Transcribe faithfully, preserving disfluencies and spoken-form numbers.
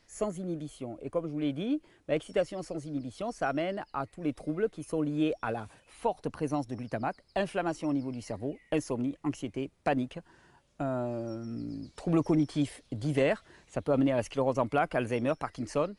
sans inhibition. Et comme je vous l'ai dit, l'excitation sans inhibition, ça amène à tous les troubles qui sont liés à la forte présence de glutamate, inflammation au niveau du cerveau, insomnie, anxiété, panique, euh, troubles cognitifs divers. Ça peut amener à la sclérose en plaques, Alzheimer, Parkinson.